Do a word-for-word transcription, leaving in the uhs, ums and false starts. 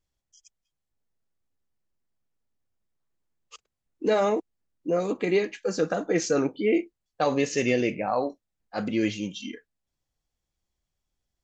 Não, não, eu queria, tipo assim, eu tava pensando que talvez seria legal abrir hoje em dia.